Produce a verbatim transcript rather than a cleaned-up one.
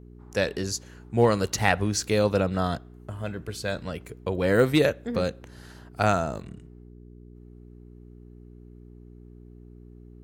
that is more on the taboo scale that I'm not one hundred percent like aware of yet, mm-hmm. but um